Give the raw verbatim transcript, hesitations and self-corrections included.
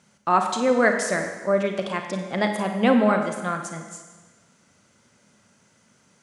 Off to your work, sir, ordered the captain, and let's have no more of this nonsense.